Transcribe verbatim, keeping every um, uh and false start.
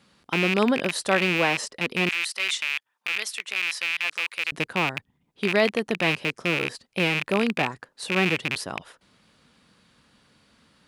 On the moment of starting west at Andrews Station, where Mister Jameson had located the car, he read that the bank had closed and, going back, surrendered himself.